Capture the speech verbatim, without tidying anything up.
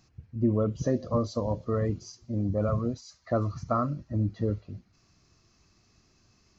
The website also operates in Belarus, Kazakhstan and Turkey.